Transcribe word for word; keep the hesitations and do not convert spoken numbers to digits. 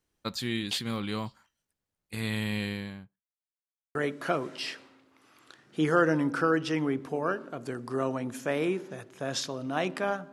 Sí, sí me dolió. Eh... Great coach. He heard an encouraging report of their growing faith at Thessalonica.